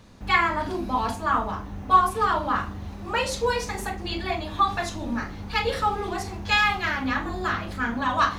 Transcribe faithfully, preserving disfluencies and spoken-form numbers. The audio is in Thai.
แกแล้วดูบอสเราอะบอสเราอะไม่ช่วยฉันสักนิดเลยในห้องประชุมอะแทนที่เขารู้ว่าฉันแก้งานเนี้ยมันหลายครั้งแล้วอะ